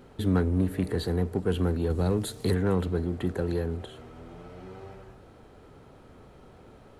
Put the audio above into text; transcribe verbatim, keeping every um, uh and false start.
magnífiques en èpoques medievals eren els velluts italians.